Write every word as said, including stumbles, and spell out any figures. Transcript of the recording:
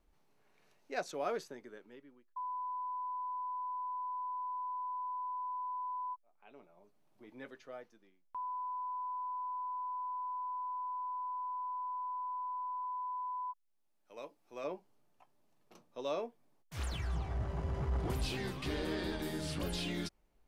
Yeah, so I was thinking that maybe we, I don't know, we've never tried to the Hello? Hello? Hello? What you get is what you